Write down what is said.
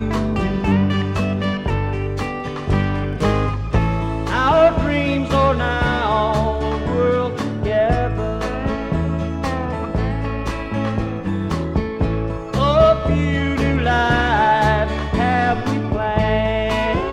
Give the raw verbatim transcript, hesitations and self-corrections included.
Our dreams are now all the world together. A few new lives have we planned.